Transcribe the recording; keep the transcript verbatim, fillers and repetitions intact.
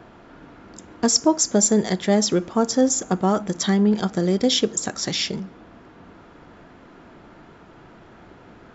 A spokesperson addressed reporters about the timing of the leadership succession